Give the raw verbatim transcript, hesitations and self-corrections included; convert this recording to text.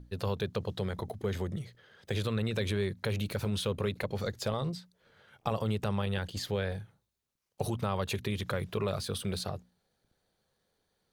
je toho ty to potom jako kupuješ od nich. Takže to není tak, že by každý kafe musel projít Cup of Excellence, ale oni tam mají nějaký svoje ochutnávače, kteří říkají, tohle je asi osmdesát